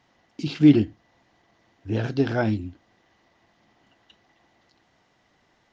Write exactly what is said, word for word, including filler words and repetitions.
Ich will, werde rein.